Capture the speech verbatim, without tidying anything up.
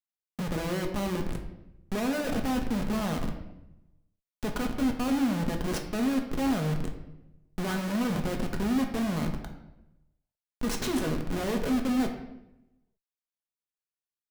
Thereby, lower apartment law. The couple owner that was very proud, one more about the Queen of Denmark. His chisel laid in the neck.